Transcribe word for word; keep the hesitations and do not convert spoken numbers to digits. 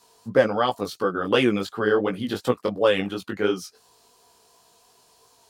Ben Roethlisberger late in his career when he just took the blame just because